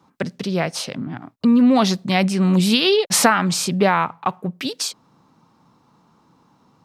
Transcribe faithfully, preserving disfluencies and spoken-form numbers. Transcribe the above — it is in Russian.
предприятиями. Не может ни один музей сам себя окупить.